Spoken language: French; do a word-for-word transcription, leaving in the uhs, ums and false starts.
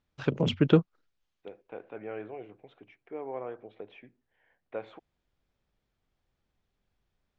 réponse plutôt. T'as, t'as- t'as bien raison et je pense que tu peux avoir la réponse là-dessus. T'as